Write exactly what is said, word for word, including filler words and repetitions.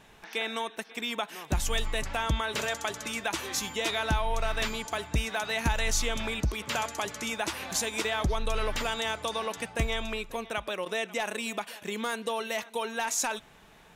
que no te escriba, la suerte está mal repartida. Si llega la hora de mi partida, dejaré cien mil pistas partidas y seguiré aguándole los planes a todos los que estén en mi contra, pero desde arriba, rimándoles con la sal.